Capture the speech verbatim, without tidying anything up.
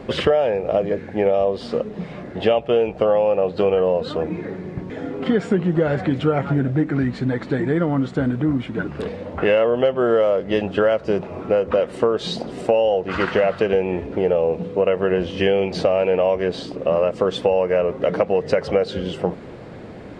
I was trying. I, you know, I was uh, jumping, throwing. I was doing it all. So kids think you guys get drafted in the big leagues the next day. They don't understand the dues you got to pay. Yeah, I remember uh, getting drafted that that first fall. You get drafted in, you know, whatever it is, June, sign in August. Uh, that first fall, I got a, a couple of text messages from